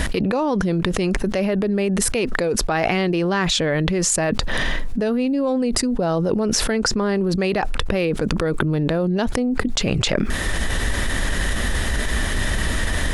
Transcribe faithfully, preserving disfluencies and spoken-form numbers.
It galled him to think that they had been made the scapegoats by Andy Lasher and his set, though he knew only too well that once Frank's mind was made up to pay for the broken window, nothing could change him.